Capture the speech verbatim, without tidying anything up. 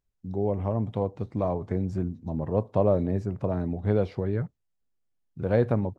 جوه الهرم بتقعد تطلع وتنزل ممرات، طالع نازل طالع نازل كده شويه، لغايه اما